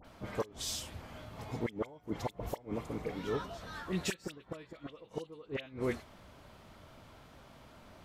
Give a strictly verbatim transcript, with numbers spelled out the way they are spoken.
because we know if we top off on, we're not going to get results. Interestingly, Clay's got a little huddle at the end with